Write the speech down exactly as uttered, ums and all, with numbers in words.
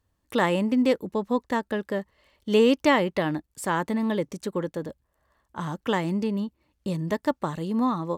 ക്ലയൻറിന്റെ ഉപഭോക്താക്കൾക്ക് ലേറ്റ് ആയിട്ടാണ് സാധനങ്ങൾ എത്തിച്ചുകൊടുത്തത്, ആ ക്ലയന്റ് ഇനി എന്തൊക്കെ പറയുമോ ആവോ.